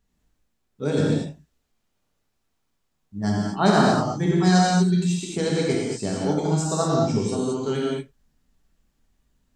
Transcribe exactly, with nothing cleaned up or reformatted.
Öyle mi? Yani aynen benim hayatımda müthiş bir kelebek etkisi yani. O gün hastalanmamış olsam doktora